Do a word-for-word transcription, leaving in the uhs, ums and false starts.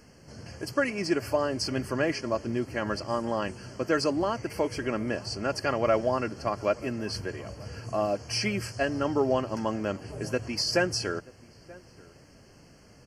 It's pretty easy to find some information about the new cameras online, but there's a lot that folks are going to miss, and that's kind of what I wanted to talk about in this video. Uh, chief and number one among them is that the sensor